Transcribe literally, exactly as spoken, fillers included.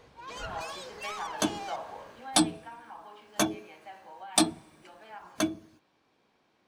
非常的激动，因为刚好过去这些年在国外有非常